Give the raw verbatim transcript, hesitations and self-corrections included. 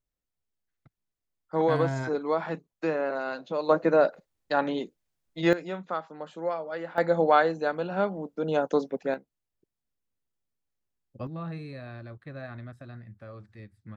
هو بس آه الواحد آه، إن شاء الله كده يعني ي- ينفع في مشروع أو أي حاجة هو عايز يعملها والدنيا هتظبط يعني. والله، آه لو كده يعني مثلا انت قلت في